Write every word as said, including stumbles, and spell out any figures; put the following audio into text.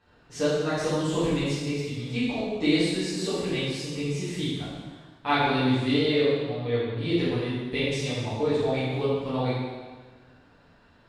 Santo na questão do sofrimento se intensifica. Em que contexto esse sofrimento se intensifica? Ah, quando ele vê uma mulher bonita, quando ele pensa em alguma coisa, quando alguém, quando alguém